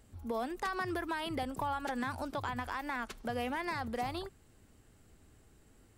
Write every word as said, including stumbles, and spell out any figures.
Bon, taman bermain dan kolam renang untuk anak-anak. Bagaimana, berani?